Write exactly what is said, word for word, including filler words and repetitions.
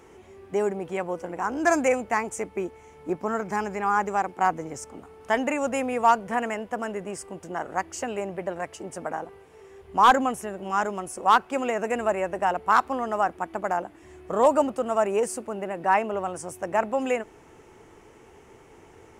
దేవుడు మీకు ఇవ్వబోతుండగా అందరం దేవునికి థ్యాంక్స్ చెప్పి ఈ పునరుద్ధాన దినం ఆదివారం ప్రార్థన చేసుకుందాం. తండ్రి, ఉదయం ఈ వాగ్దానం ఎంతమంది తీసుకుంటున్నారు? రక్షణ లేని బిడ్డలు రక్షించబడాలి, మారు మనసు మారు మనసు, వాక్యములు ఎదగని వారు ఎదగాల, పాపంలో ఉన్నవారు పట్టబడాల, రోగముతున్నవారు యేసు పొందిన గాయముల వలన స్వస్థ, గర్భం లేని